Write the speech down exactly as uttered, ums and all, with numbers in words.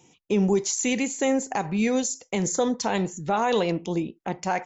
in which citizens abused and sometimes violently attacked